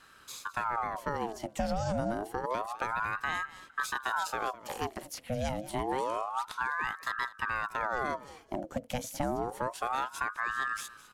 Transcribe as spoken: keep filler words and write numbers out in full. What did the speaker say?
C'est toujours un moment fort d'expérimenter. Cette émission est très particulière, tu le voyais. Il y a beaucoup de questions, il faut que ça marche.